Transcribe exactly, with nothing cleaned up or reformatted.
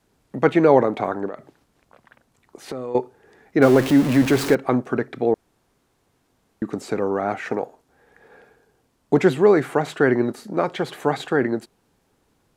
but you know what I'm talking about. So, you know, like you, you just get unpredictable, you consider rational, which is really frustrating. And it's not just frustrating, it's